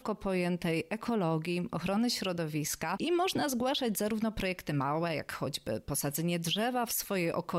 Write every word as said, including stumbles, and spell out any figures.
pojętej ekologii, ochrony środowiska i można zgłaszać zarówno projekty małe, jak choćby posadzenie drzewa w swojej okolicy,